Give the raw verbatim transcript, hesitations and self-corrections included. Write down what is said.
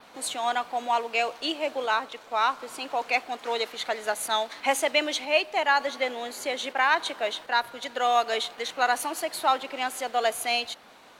Funciona como um aluguel irregular de quartos, sem qualquer controle e fiscalização. Recebemos reiteradas denúncias de práticas, tráfico de drogas, de exploração sexual de crianças e adolescentes.